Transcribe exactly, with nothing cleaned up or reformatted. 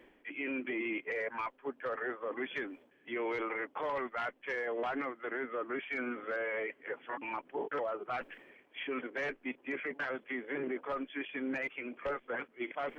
In the uh, Maputo resolutions, you will recall that uh, one of the resolutions uh, from Maputo was that should there be difficulties in the constitution-making process, the